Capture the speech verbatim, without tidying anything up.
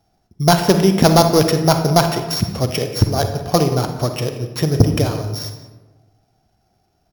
Massively collaborative mathematics projects like the Polymath project with Timothy Gowers.